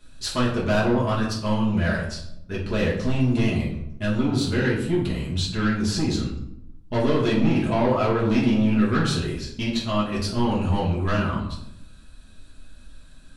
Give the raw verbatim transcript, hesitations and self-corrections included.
fight the battle on its own merits. They play a clean game and lose very few games during the season. Although they meet all our leading universities, each on its own home grounds.